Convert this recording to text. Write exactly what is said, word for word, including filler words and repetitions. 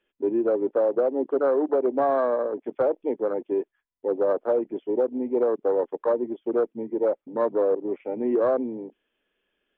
در رابطه ادا میکنه. او برای ما کفایت میکنه که وضاحت هایی که صورت میگیره و توافقاتی که صورت میگیره ما با روشنی آن